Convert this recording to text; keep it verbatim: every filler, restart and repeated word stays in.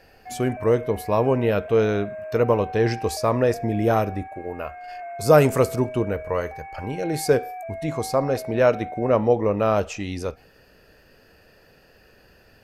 S ovim projektom Slavonija to je trebalo težiti osamnaest milijardi kuna za infrastrukturne projekte. Pa nije li se u tih osamnaest milijardi kuna moglo naći i za